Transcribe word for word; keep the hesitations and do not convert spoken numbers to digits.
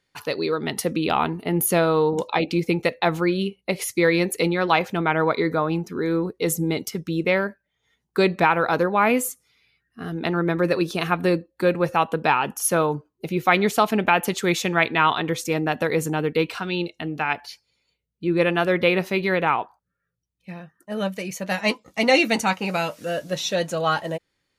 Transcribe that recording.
that we were meant to be on. And so I do think that every experience in your life, no matter what you're going through, is meant to be there, good, bad, or otherwise. Um, and remember that we can't have the good without the bad. So if you find yourself in a bad situation right now, understand that there is another day coming and that you get another day to figure it out. Yeah. I love that you said that. I, I know you've been talking about the, the shoulds a lot, and I